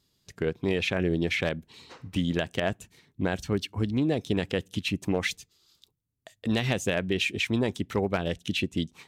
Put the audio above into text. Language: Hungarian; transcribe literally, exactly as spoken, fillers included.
kötni, és előnyösebb díleket, mert hogy, hogy mindenkinek egy kicsit most nehezebb, és, és mindenki próbál egy kicsit így